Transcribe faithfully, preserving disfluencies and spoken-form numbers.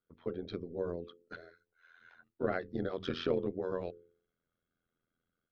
to put into the world, right? You know, to show the world